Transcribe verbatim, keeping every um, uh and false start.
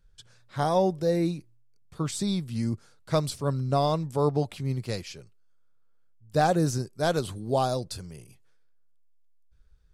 How they perceive you comes from nonverbal communication. That is that is wild to me.